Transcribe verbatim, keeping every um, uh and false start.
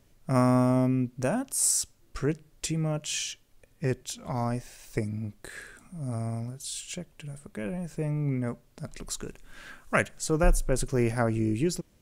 Um, that's pretty much it, I think. Uh, let's check, did I forget anything? Nope, that looks good. Right, so that's basically how you use the